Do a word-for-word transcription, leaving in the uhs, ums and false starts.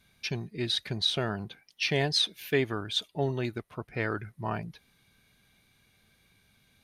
is concerned, chance favors only the prepared mind.